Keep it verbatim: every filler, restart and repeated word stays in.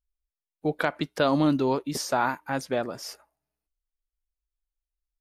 O capitão mandou içar as velas.